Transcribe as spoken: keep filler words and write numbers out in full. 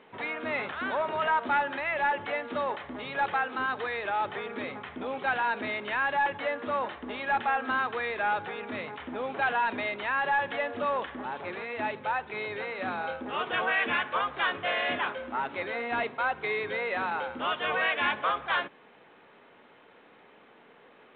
Firme como la palmera al viento y la palma güera firme, nunca la meneará al viento y la palma güera firme, nunca la meneará al viento, pa' que vea y pa' que vea. No se juega con candela, pa' que vea y pa' que vea. No se juega con candela.